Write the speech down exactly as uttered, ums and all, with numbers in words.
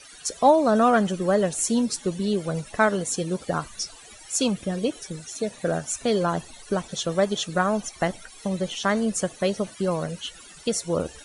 It's all an orange dweller seems to be when carelessly looked at. Simply a little, circular, scale-like, blackish or reddish-brown speck on the shining surface of the orange. His work.